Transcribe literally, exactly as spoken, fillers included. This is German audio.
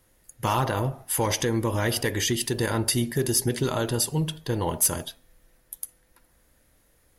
Bader forschte im Bereich der Geschichte der Antike, des Mittelalters und der Neuzeit.